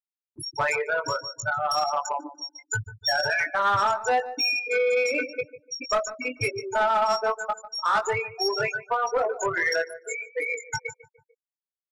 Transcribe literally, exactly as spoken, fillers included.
వైరవనామం சரணாகதியே பக்தி நாதம் அதை உரைப்பவர் உள்ளத்திலே